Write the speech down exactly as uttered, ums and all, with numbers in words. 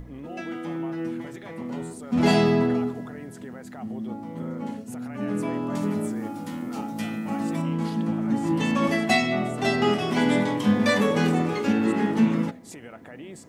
Новый формат. Возникает вопрос, как украинские войска будут сохранять свои позиции на Донбассе и что российские северокорейские